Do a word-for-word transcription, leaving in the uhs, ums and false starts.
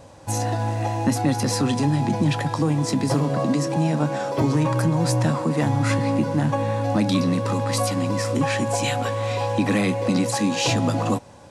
На смерть осуждена бедняжка клонится без ропота, без гнева, улыбка на устах увянувших видна. Могильной пропасти она не слышит зева, играет на лице еще багров.